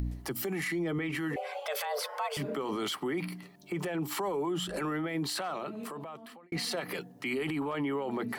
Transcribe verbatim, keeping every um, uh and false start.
to finishing a major defense budget bill this week. He then froze and remained silent for about twenty seconds. The eighty-one-year-old McConnell